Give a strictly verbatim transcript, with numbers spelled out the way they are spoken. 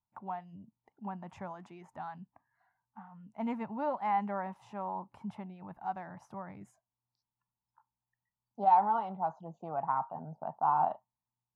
when when the trilogy is done, um, and if it will end or if she'll continue with other stories. Yeah, I'm really interested to see what happens with that.